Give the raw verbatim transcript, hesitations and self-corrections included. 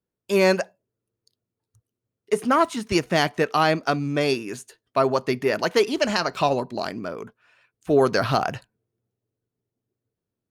And it's not just the fact that I'm amazed by what they did. Like, they even have a colorblind mode for their H U D.